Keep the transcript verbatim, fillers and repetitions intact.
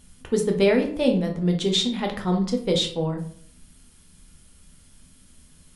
'Twas the very thing that the magician had come to fish for.